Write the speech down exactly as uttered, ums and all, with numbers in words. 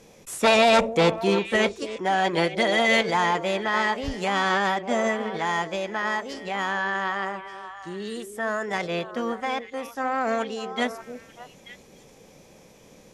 C'était une petite nonne de l'Ave Maria, de l'Ave Maria, qui s'en allait au vêpres son lit de